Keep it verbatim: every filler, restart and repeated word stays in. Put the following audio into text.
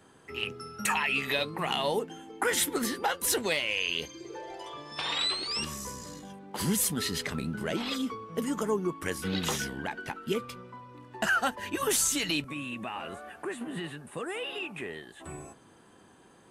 Tiger Growl, Christmas is months away. Christmas is coming, Gray. Have you got all your presents wrapped up yet? You silly bee buzz. Christmas isn't for ages.